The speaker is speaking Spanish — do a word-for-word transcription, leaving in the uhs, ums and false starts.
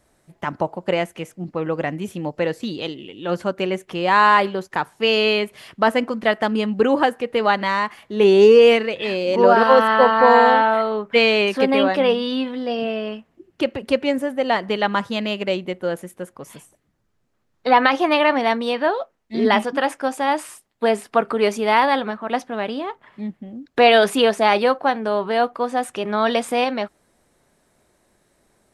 Tampoco creas que es un pueblo grandísimo, pero sí, el- los hoteles que hay, los cafés, vas a encontrar también brujas que te van a leer eh, el horóscopo, ¡Guau! de, que Suena te van... increíble. ¿Qué, pi- qué piensas de la, de la magia negra y de todas estas cosas? La magia negra me da miedo. Las Ujú, otras cosas, pues por curiosidad, a lo mejor las probaría. ujú. Pero sí, o sea, yo cuando veo cosas que no le sé,